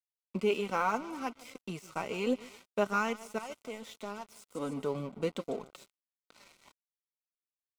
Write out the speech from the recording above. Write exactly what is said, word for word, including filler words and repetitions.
Der Iran hat Israel bereits seit der Staatsgründung bedroht.